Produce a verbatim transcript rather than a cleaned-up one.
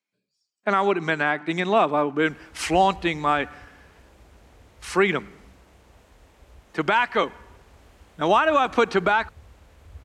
And I would have been acting in love. I would have been flaunting my freedom. Tobacco. Now, why do I put tobacco?